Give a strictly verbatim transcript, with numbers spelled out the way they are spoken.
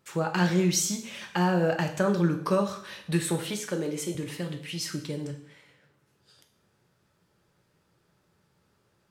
a réussi à euh, atteindre le corps de son fils comme elle essaye de le faire depuis ce week-end.